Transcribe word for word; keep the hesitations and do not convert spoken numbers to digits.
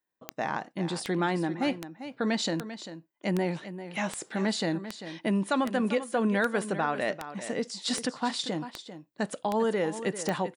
that and just remind them, hey, hey, permission, permission. And they're, and they're yes, permission. Yes, permission. And some of and them get so nervous, nervous about it. About it. It's just it's a question. Just a question. That's all That's it is. All it it's is. to help